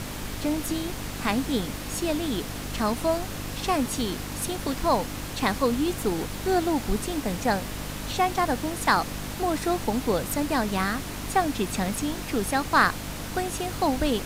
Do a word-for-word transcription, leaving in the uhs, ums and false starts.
征肌、痰饮、泄痢、潮风、疝气、心腹痛、产后瘀阻、恶露不尽等症。山楂的功效：没收红果酸掉牙，降脂强心，助消化，荤腥厚味